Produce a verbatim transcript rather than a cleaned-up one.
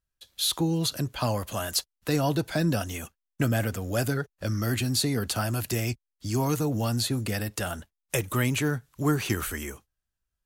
Schools and power plants, they all depend on you. No matter the weather, emergency, or time of day, you're the ones who get it done. At Grainger, we're here for you.